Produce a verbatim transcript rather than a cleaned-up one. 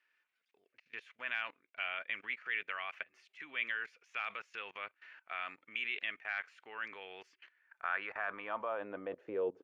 just went out uh, and recreated their offense. Two wingers, Saba, Silva, um, immediate impact, scoring goals. Uh, you had Muyumba in the midfield.